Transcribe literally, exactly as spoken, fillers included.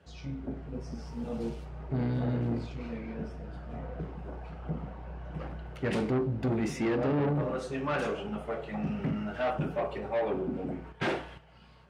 Street plus is another mm. street, I guess. Yeah, but do, do we see it though? Мы снимали уже на fucking half the fucking Hollywood movie.